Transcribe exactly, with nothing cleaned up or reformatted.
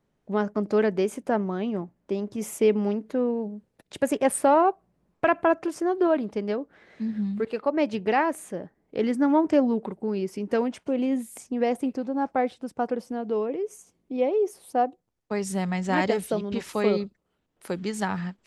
Uma cantora desse tamanho tem que ser muito. Tipo assim, é só pra patrocinador, entendeu? Uhum. Porque como é de graça, eles não vão ter lucro com isso. Então, tipo, eles investem tudo na parte dos patrocinadores e é isso, sabe? Pois é, mas a Não é área pensando V I P no fã. foi, foi bizarra.